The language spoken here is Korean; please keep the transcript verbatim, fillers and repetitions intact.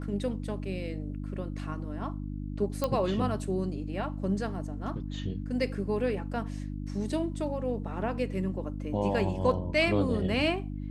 긍정적인 그런 단어야? 독서가 그치. 얼마나 좋은 일이야? 건장하잖아? 그치. 근데 그거를 약간 부정적으로 말하게 되는 것 같아. 네가 이것 어, 그러네. 때문에